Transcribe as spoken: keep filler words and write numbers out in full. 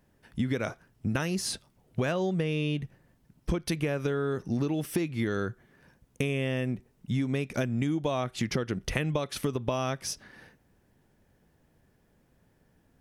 You get a nice, well-made, put-together little figure, and you make a new box. You charge them ten bucks for the box.